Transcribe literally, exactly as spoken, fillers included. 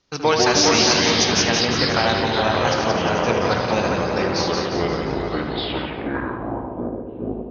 Las bolsas se usan esencialmente para acomodar las formas del cuerpo de los modelos.